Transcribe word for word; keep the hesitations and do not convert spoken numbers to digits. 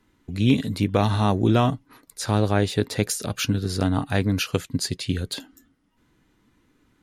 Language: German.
die Baha'u'llah zahlreiche Textabschnitte seiner eigenen Schriften zitiert.